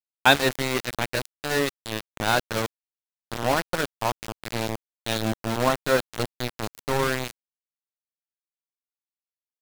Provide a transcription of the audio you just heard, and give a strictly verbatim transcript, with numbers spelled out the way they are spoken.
I'm Izzy, and my guest today is Matt Dope. The more I started talking to him, and the more I started listening to his stories,